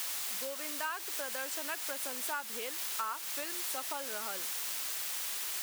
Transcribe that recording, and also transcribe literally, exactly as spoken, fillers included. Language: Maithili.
गोविन्दाक प्रदर्शनक प्रशंसा भेल आ फिल्म सफल रहल।